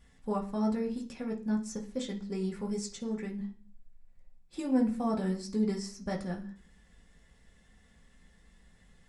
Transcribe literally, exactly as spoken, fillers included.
For a father he careth not sufficiently for his children. Human fathers do this better.